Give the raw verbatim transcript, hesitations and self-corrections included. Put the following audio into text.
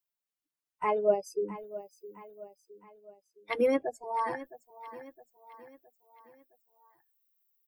algo así, algo así, algo así, algo así. A mí me pasaba, a mí me pasaba, a mí me pasaba, a mí me pasaba, a mí me pasaba.